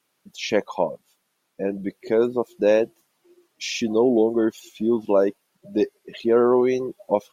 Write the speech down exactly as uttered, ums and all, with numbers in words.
Chekhov, and because of that she no longer feels like the heroine of